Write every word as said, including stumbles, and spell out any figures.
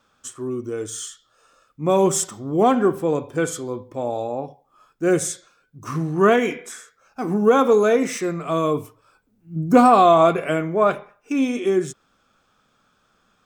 through this most wonderful epistle of Paul, this great revelation of God and what he is